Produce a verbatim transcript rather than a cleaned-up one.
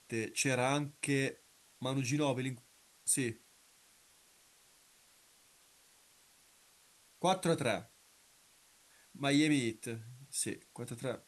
Te- C'era anche Manu Ginobili. in- Sì, quattro a tre. Miami Heat. Sì, quattro a tre.